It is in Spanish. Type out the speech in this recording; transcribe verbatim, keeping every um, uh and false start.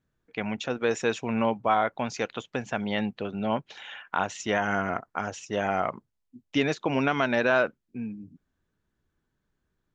que muchas veces uno va con ciertos pensamientos, ¿no? Hacia, hacia, tienes como una manera mm,